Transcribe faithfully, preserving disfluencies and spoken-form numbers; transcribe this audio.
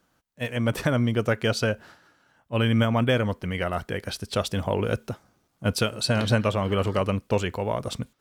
En, en mä tiedä, minkä takia se oli nimenomaan Dermotti, mikä lähti, eikä sitten Justin Holly, että, että se, sen, sen taso on kyllä sukeltanut tosi kovaa tässä nyt.